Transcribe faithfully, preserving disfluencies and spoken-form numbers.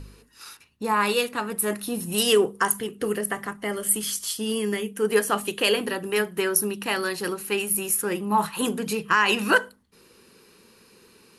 E aí ele tava dizendo que viu as pinturas da Capela Sistina e tudo, e eu só fiquei lembrando, meu Deus, o Michelangelo fez isso aí, morrendo de raiva.